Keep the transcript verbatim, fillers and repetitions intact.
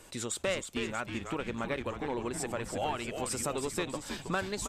sospetti, addirittura che magari qualcuno lo volesse fare fuori, che fosse stato costretto, ma nessuno